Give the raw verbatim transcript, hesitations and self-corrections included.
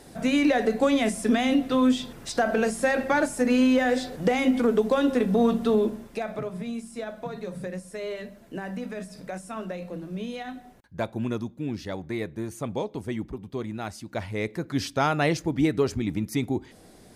Partilha de conhecimentos, estabelecer parcerias dentro do contributo que a província pode oferecer na diversificação da economia. Da comuna do Cunja, aldeia de Samboto, veio o produtor Inácio Carreca, que está na Expo Bié dois mil e vinte e cinco.